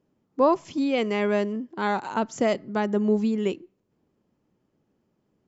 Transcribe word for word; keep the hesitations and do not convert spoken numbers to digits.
both he and Aaron are upset by the movie leak